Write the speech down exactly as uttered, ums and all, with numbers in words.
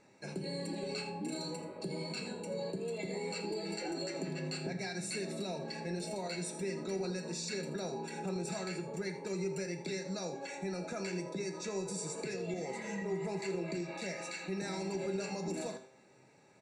I got a sick flow, and as far as the spit go, I let the shit blow. I'm as hard as a brick, though, you better get low. And I'm coming to get yours, this is spit wars. No room for them weak cats, and I don't open up, motherfucker.